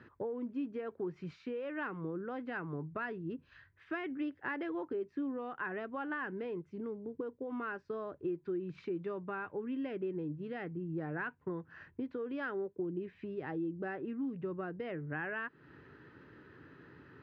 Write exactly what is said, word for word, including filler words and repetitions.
ohun jíjẹ kò sì ṣeé rà mọ́ lọ́jà mọ́ báyìí. Frederick Adégòkè tún rọ Ààrẹ Bọ́lá Ahmed Tinubu pé kó máa sọ ètò ìṣèjọba orílẹ̀-èdè Nàìjíríà di yàrá kan nítorí àwọn kò ní fi àyè gba irú ìjọba bẹ́ẹ̀ rárá.